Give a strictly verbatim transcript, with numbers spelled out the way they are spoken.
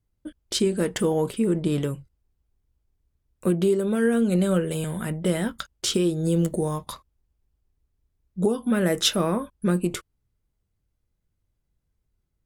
tye ka tuko ki odilo. Odilo ma rangine olingo adek tye i nyim gwok. Gwok ma laco ma kitweyo